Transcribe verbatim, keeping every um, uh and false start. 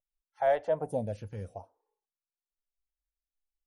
还真不见得是废话。